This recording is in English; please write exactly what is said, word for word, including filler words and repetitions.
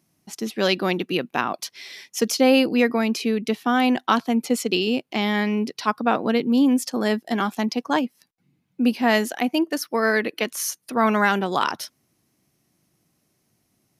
is really going to be about. So today we are going to define authenticity and talk about what it means to live an authentic life, because I think this word gets thrown around a lot.